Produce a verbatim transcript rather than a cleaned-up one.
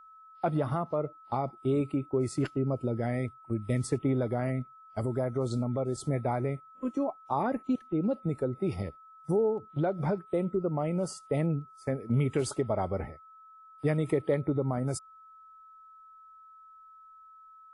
अब यहां पर आप ए की कोई सी कीमत लगाएं, कोई डेंसिटी लगाएं, एवोगाड्रोस नंबर इसमें डालें, तो जो आर की कीमत निकलती है वो लगभग ten to the minus ten metres के बराबर है, यानी कि टेन टू द माइनस